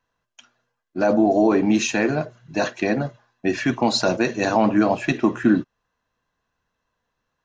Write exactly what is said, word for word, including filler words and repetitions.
Laboureau et Michel Derquenne, mais fut conservé et rendu ensuite au culte.